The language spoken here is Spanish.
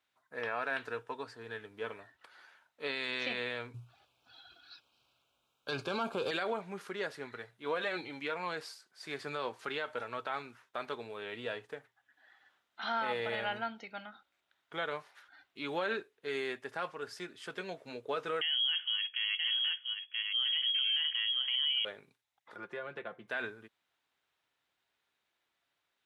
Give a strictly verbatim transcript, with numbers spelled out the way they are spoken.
Eh, ahora dentro de poco se viene el invierno. Eh, sí. El tema es que el agua es muy fría siempre. Igual en invierno es sigue siendo fría, pero no tan tanto como debería, ¿viste? Ah, eh, por el Atlántico, ¿no? Claro. Igual eh, te estaba por decir, yo tengo como cuatro horas en relativamente capital.